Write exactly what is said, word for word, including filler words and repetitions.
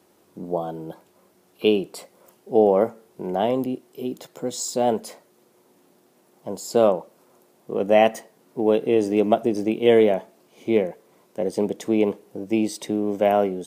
one eighth, or ninety-eight percent. And so that is the, is the area here that is in between these two values.